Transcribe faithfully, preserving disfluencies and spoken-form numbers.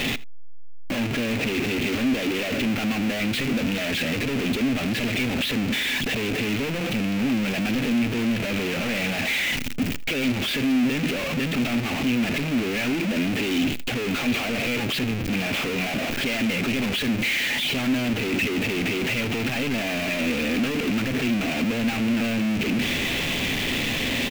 Ok, thì thì thì vấn đề vậy là trung tâm ông đang xác định là sẽ cái đối tượng chính vẫn sẽ là cái học sinh. Thì thì với góc nhìn những người làm marketing như tôi, như tại vì rõ ràng là các em học sinh đến chỗ đến trung tâm học, nhưng mà cái người ra quyết định thì thường không phải là các em học sinh mà là thường là cha mẹ của các em học sinh. Cho nên thì thì thì thì theo tôi thấy là đối tượng marketing mà bên ông